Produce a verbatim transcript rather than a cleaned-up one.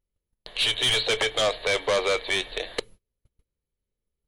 четыреста пятнадцатая база, ответьте.